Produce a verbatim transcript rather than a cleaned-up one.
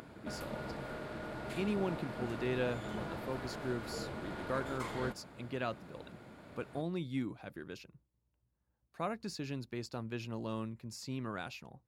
be solved. Anyone can pull the data, run the focus groups, read the Gartner reports, and get out the building. But only you have your vision. Product decisions based on vision alone can seem irrational.